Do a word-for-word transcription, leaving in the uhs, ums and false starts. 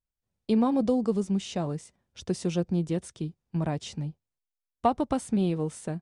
И мама долго возмущалась, что сюжет не детский, мрачный. Папа посмеивался,